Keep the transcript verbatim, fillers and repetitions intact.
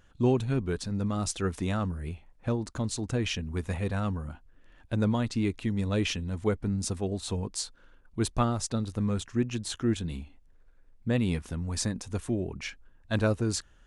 Lord Herbert and the Master of the Armoury held consultation with the head armourer, and the mighty accumulation of weapons of all sorts was passed under the most rigid scrutiny. Many of them were sent to the forge, and others,